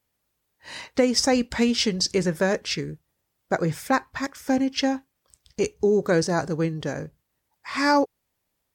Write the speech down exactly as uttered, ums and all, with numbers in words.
They say patience is a virtue, but with flat-packed furniture, it all goes out the window. How